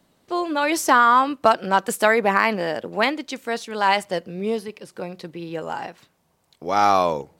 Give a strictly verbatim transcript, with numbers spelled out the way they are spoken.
People know your sound, but not the story behind it. When did you first realize that music is going to be your life? Wow.